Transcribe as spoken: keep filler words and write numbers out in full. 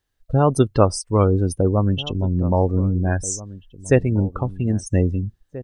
Clouds of dust rose as they rummaged among the mouldering mass, setting them coughing and sneezing.